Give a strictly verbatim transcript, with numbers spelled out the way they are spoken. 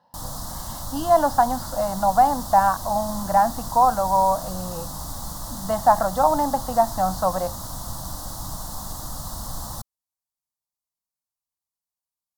Y en los años eh, noventa, un gran psicólogo eh, desarrolló una investigación sobre